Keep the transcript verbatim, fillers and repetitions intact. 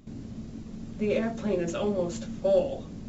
The airplane is almost full.